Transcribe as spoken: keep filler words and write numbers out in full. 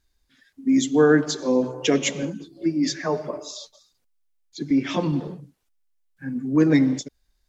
these words of judgment, please help us to be humble and willing to